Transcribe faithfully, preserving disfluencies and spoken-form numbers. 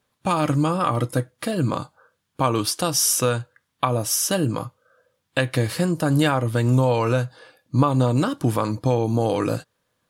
Parma arte kelma, palus tasse, alas selma, ecce genta niarve ngole, mana napuvan po mole.